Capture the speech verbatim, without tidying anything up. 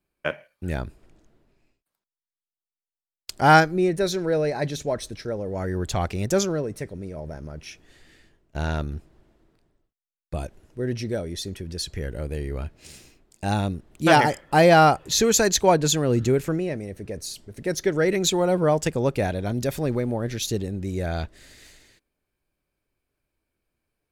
Yeah. Uh, I mean, it doesn't really... I just watched the trailer while you were talking. It doesn't really tickle me all that much. Um, but where did you go? You seem to have disappeared. Oh, there you are. Um, yeah, I, I uh, Suicide Squad doesn't really do it for me. I mean, if it gets if it gets good ratings or whatever, I'll take a look at it. I'm definitely way more interested in the... Uh,